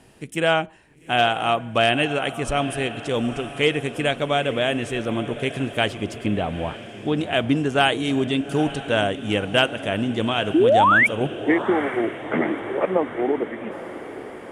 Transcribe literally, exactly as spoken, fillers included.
ka kira a bayanai da ake samu sai ka cewa mutum kai da ka kira ka bada bayani sai zaman to kai kanka ka shiga cikin damuwa. Wani abin da za a iya yi wajen kyautata yarda tsakanin jama'a da kuma jami'an tsaro? Eh to wannan tsoro da kake